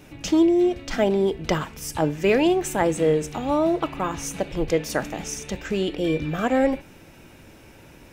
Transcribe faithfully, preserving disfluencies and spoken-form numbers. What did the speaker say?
Teeny tiny dots of varying sizes all across the painted surface to create a modern